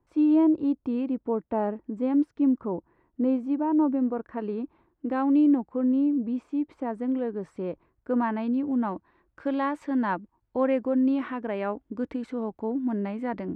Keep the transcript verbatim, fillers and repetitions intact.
C N E T reporter James किमखौ नैजिबा नबेम्बरखालि गावनि नखरनि बिसि फिसाजों लोगोसे गोमानायनि उनाव खोला सोनाब अरेगननि हाग्रायाव गोथै सह'खौ मोननाय जादों।